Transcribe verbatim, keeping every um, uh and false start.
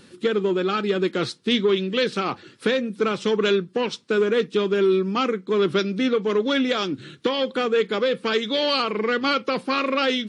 izquierdo del área de castigo inglesa, centra sobre el poste derecho del marco defendido por William, toca de cabeza y Goa, remata Farra y